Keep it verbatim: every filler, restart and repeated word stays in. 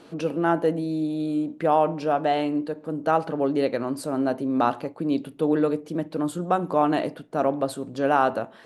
giornate di pioggia, vento e quant'altro vuol dire che non sono andati in barca e quindi tutto quello che ti mettono sul bancone è tutta roba surgelata.